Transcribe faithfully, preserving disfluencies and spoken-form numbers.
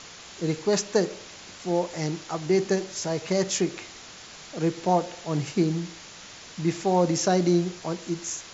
requested for an updated psychiatric report on him before deciding on its